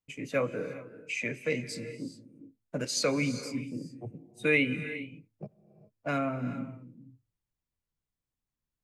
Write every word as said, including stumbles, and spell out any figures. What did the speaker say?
学校的学费支付，它的收益支付，所以，嗯，